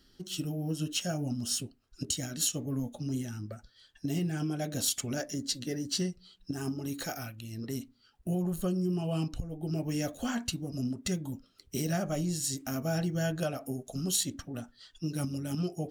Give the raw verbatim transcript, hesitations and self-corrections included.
ekirowoozo kya Wamusu nti alisobola okumuyamba naye n'amala gasitula ekigere kye n'amuleka agende. Oluvannyuma Wampologoma bwe yakwatibwa mu mutego era abayizi abaali baagala okumusitula nga mulamu